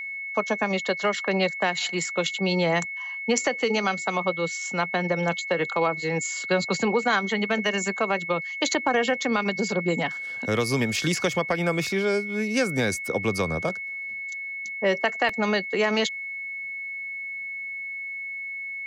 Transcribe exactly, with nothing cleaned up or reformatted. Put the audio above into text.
Poczekam jeszcze troszkę, niech ta śliskość minie. Niestety nie mam samochodu z napędem na cztery koła, więc w związku z tym uznałam, że nie będę ryzykować, bo jeszcze parę rzeczy mamy do zrobienia. Rozumiem. Śliskość ma pani na myśli, że jezdnia jest oblodzona, tak? Tak, tak. No my, ja mieszkam